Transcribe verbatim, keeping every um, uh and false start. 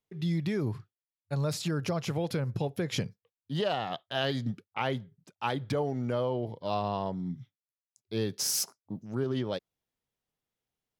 do you do? Unless you're John Travolta in Pulp Fiction. Yeah, I I I don't know. Um, it's really like